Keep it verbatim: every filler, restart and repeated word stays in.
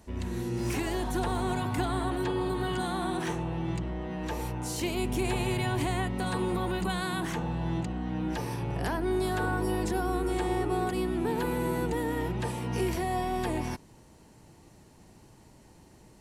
그토록 검은 눈물로 지키려 했던 보물과 안녕을 정해버린 마음을 이해.